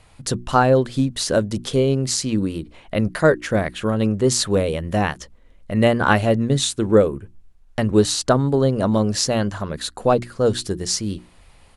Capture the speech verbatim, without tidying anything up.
to piled heaps of decaying seaweed and cart tracks running this way and that, and then I had missed the road and was stumbling among sand hummocks quite close to the sea.